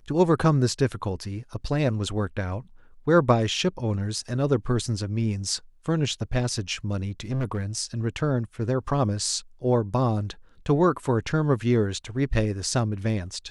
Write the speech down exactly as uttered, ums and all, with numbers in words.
To overcome this difficulty, a plan was worked out whereby ship owners and other persons of means furnished the passage money to immigrants in return for their promise, or bond, to work for a term of years to repay the sum advanced.